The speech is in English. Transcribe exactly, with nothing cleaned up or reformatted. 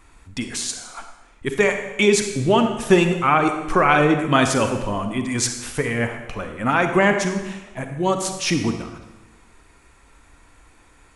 Dear sir, if there is one thing I pride myself upon, it is fair play, and I grant you at once she would not.